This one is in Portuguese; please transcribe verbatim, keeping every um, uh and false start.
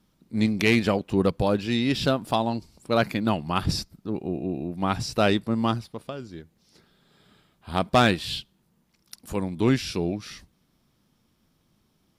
ninguém de altura pode ir, falam para quem? Não, Márcio, o, o Márcio está aí para o Márcio para fazer. Rapaz, foram dois shows.